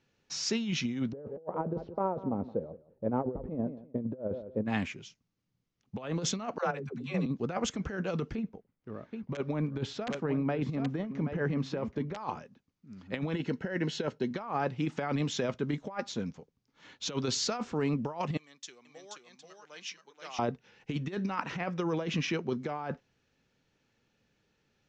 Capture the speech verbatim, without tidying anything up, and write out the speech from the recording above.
sees you, therefore I despise myself, and I repent in dust and ashes. Blameless and upright at the beginning, well, that was compared to other people. Right. But when the suffering when made the him suffering then compare himself to God, mm-hmm. and when he compared himself to God, he found himself to be quite sinful. So the suffering brought him into a more into intimate a more relationship with God. He did not have the relationship with God